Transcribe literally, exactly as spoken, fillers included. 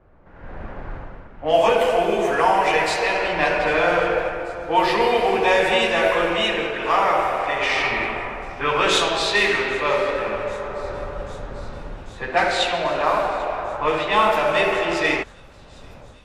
On retrouve l'ange exterminateur au jour où David a commis le grave péché de recenser le peuple. Cette action-là revient à mépriser